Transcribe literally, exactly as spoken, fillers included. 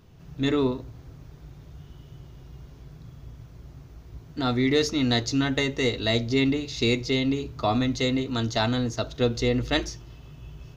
మీరు నా వీడియోస్ని నచ్చినట్టయితే లైక్ చేయండి, షేర్ చేయండి, కామెంట్ చేయండి, మన ఛానల్ని సబ్స్క్రైబ్ చేయండి ఫ్రెండ్స్.